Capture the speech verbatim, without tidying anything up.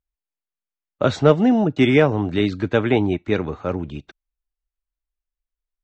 Основным материалом для изготовления первых орудий